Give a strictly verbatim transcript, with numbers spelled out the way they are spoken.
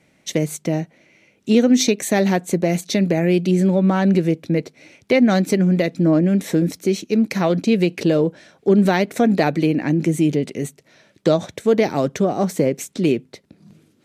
Schwester. Ihrem Schicksal hat Sebastian Barry diesen Roman gewidmet, der neunzehnhundertneunundfünfzig im County Wicklow, unweit von Dublin, angesiedelt ist. Dort, wo der Autor auch selbst lebt.